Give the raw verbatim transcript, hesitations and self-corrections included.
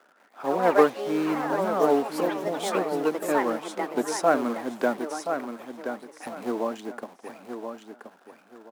However, he now felt more certain than ever that Simon had done it. Simon had done it, and he lodged the complaint. He lodged the complaint.